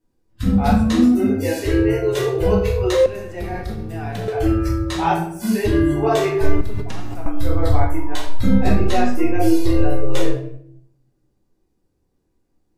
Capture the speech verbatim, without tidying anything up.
आज कैसे ही दोस्तों बहुत ही खूबसूरत जगह घूमने आया था। आज से सुबह देखा तो पाँच सात पेपर बाकी था, अभी जस्ट देखा दूसरे